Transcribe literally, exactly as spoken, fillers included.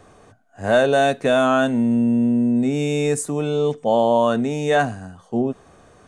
هلك عني سلطانيه.